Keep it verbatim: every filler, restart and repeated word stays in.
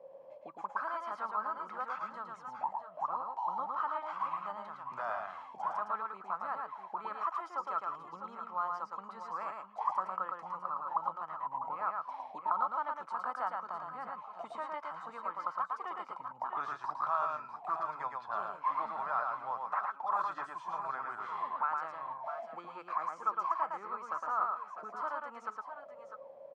이 북한의 자전거는 우리와 다른 점이 있습니다. 바로 번호판을 달아야 한다는 점입니다. 네. 이 자전거를 구입하면 우리의 파출소 격인 인민보안소 분주소에 자전거를 등록하고 번호판을 받는데요. 이 번호판을 부착하지 않고 다니면 규찰대 단속에 걸려서 딱지를 대게 됩니다. 그렇죠. 북한 교통경찰 네. 이거 보면 아주 뭐 딱 떨어지게 수신호 보내고 이러죠. 맞아요. 근데 이게 갈수록 차가 늘고 있어서 그 차로 등에서